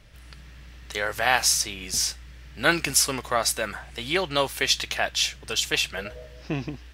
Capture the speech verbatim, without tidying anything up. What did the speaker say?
They are vast seas. None can swim across them. They yield no fish to catch. Well, there's fishmen.